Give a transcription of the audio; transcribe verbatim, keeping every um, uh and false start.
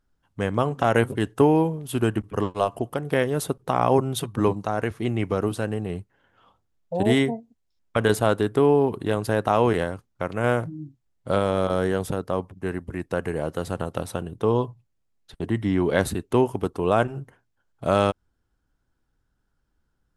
Memang tarif itu sudah diberlakukan kayaknya setahun sebelum tarif ini barusan ini. Jadi Oh, pada saat itu yang saya tahu ya, karena hmm, eh, yang saya tahu dari berita dari atasan-atasan itu, jadi di U S itu kebetulan